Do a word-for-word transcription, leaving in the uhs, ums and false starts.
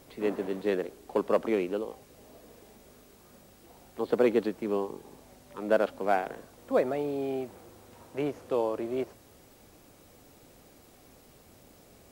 incidente del genere col proprio idolo, non saprei che aggettivo andare a scovare. Tu hai mai visto, rivisto